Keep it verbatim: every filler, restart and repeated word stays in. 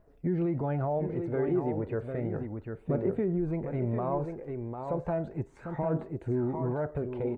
Usually going home, Usually it's very easy home, with your finger. With your finger. But if you're using, a, if mouse, you're using a mouse, sometimes it's sometimes hard it's to hard replicate